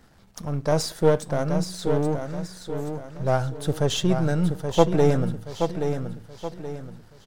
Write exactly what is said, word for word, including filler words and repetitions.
Und das führt dann, das zu, führt dann zu, zu verschiedenen zu Problemen. Problemen. Problemen.